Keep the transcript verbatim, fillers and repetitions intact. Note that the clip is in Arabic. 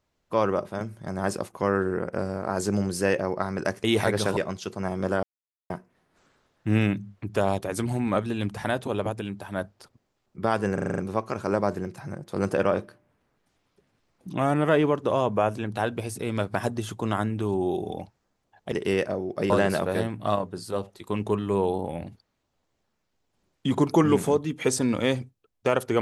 افكار بقى، فاهم يعني، عايز افكار آه، اعزمهم ازاي او اعمل اكت اي حاجه حاجه خ... شبه انشطه نعملها. امم انت هتعزمهم قبل الامتحانات ولا بعد الامتحانات؟ بعد ال- بفكر اخليها بعد الامتحانات، ولا انت ايه رايك؟ انا رايي برضه اه بعد الامتحانات، بحيث ايه ما ما حدش يكون عنده لايه او اي لان خالص، او كده. فاهم؟ اه بالظبط، يكون كله يكون كله م- م. فاضي، بحيث انه ايه تعرف تجمع